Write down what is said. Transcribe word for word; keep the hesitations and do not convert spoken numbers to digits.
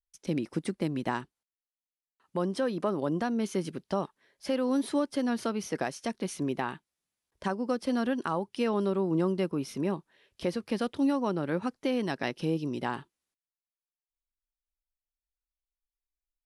시스템이 구축됩니다. 먼저 이번 원단 메시지부터 새로운 수어 채널 서비스가 시작됐습니다. 다국어 채널은 아홉 개의 언어로 운영되고 있으며 계속해서 통역 언어를 확대해 나갈 계획입니다.